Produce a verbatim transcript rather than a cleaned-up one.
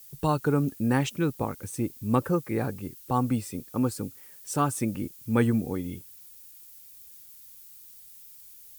ꯎꯄꯥꯀꯔꯝ national park ꯑꯁꯤ ꯃꯈꯜ ꯀꯌꯥꯒꯤ ꯄꯥꯝꯕꯤꯁꯤꯡ ꯑꯃꯁꯨꯡ ꯁꯥꯁꯤꯡꯒꯤ ꯃꯌꯨꯝ ꯑꯣꯏꯔꯤ꯫